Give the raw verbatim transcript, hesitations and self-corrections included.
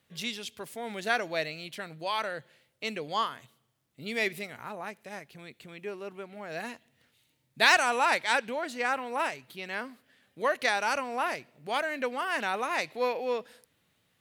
Jesus performed was at a wedding. He turned water into wine. And you may be thinking, I like that. Can we can we do a little bit more of that? That I like. Outdoorsy, I don't like, you know. Workout, I don't like. Water into wine, I like. Well, well,